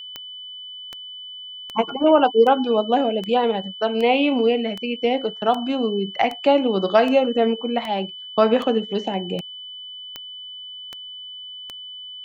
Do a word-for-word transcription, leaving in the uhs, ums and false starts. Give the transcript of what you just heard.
هتلاقيه ولا بيربي والله ولا بيعمل، هتفضل نايم وهي اللي هتيجي تاكل تربي وتأكل وتغير وتعمل كل حاجة، هو بياخد الفلوس على الجاهز.